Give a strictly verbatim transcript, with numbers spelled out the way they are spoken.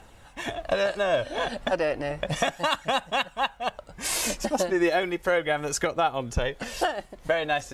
I don't know. I don't know. It's must be the only programme that's got that on tape. Very nice.